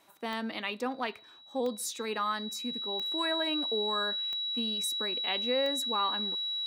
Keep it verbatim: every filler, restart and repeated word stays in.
them, and I don't like hold straight on to the gold foiling or the sprayed edges while I'm